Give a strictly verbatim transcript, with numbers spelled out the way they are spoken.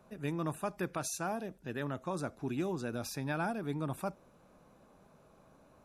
vengono fatte passare, ed è una cosa curiosa da segnalare, vengono fatte